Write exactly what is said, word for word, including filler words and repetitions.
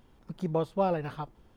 เมื่อกี้บอสว่าอะไรนะครับ